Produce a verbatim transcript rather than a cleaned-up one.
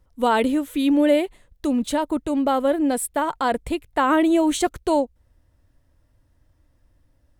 वाढीव फीमुळे तुमच्या कुटुंबावर नसता आर्थिक ताण येऊ शकतो.